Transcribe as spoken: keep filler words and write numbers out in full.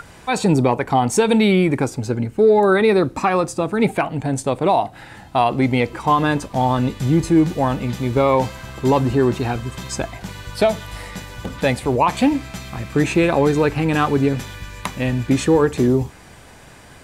Questions about the Con seventy, the Custom seventy-four, or any other Pilot stuff, or any fountain pen stuff at all, uh, leave me a comment on YouTube or on Inknouveau. Love to hear what you have to say. So, thanks for watching. I appreciate it. Always like hanging out with you. And be sure to